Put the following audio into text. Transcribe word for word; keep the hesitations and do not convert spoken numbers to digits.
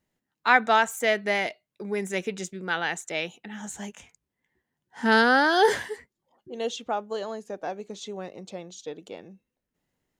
our boss said that Wednesday could just be my last day. And I was like, huh? You know, she probably only said that because she went and changed it again.